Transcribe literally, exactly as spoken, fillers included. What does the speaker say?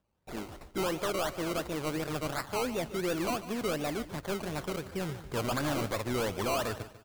Montoro asegura que el gobierno de Rajoy ha sido el más duro en la lucha contra la corrupción. Por la mañana el Partido Popular